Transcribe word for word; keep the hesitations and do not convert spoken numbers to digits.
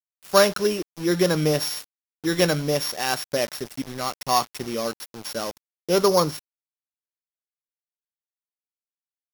frankly, you're gonna miss you're gonna miss aspects if you do not talk to the arts themselves. They're the ones